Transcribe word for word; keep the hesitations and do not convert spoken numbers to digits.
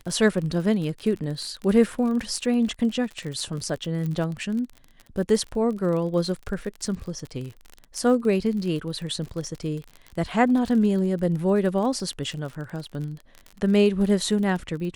A servant of any acuteness would have formed strange conjectures from such an injunction, but this poor girl was of perfect simplicity. So great indeed was her simplicity, that had not Amelia been void of all suspicion of her husband, the maid would have soon after betrayed